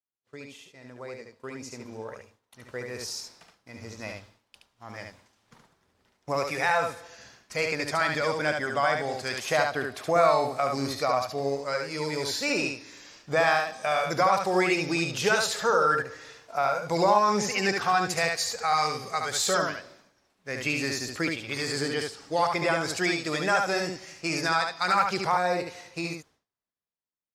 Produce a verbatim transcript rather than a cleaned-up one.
preach in a way that brings him glory. We pray this in his name. Amen. Well, if you have taken the time to open up your Bible to chapter twelve of Luke's Gospel, uh, you'll, you'll see that uh, the Gospel reading we just heard uh, belongs in the context of, of a sermon that Jesus is preaching. Jesus isn't just walking down the street doing nothing. He's not unoccupied. He's